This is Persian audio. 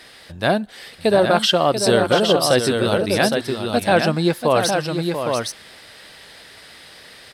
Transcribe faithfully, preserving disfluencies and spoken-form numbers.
دن که در بخش ابزرور وبسایت گاردین و ترجمه فارسی